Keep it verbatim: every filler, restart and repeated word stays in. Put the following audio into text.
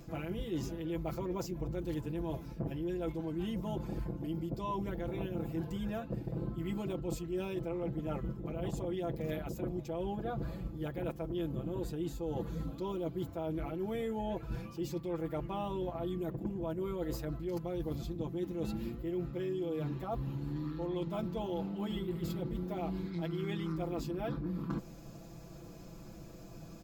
Para mí es el embajador más importante que tenemos a nivel del automovilismo. Me invitó a una carrera en Argentina y vimos la posibilidad de traerlo al Pinar. Para eso había que hacer mucha obra y acá la están viendo, ¿no? Se hizo toda la pista a nuevo, se hizo todo el recapado, hay una curva nueva que se amplió más de cuatrocientos metros, que era un predio de ANCAP. Por lo tanto, hoy es una pista a nivel internacional.